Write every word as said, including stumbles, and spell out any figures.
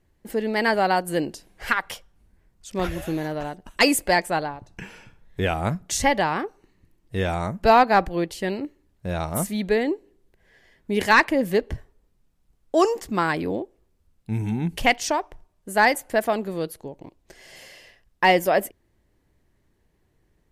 für den Männersalat sind Hack. Schon mal gut für den Männersalat. Eisbergsalat. Ja. Cheddar. Ja. Burgerbrötchen. Ja. Zwiebeln. Miracle Whip. Und Mayo. Mhm. Ketchup. Salz, Pfeffer und Gewürzgurken. Also als